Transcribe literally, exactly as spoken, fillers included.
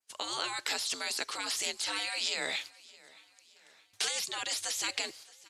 all our customers across the entire year. Please notice the second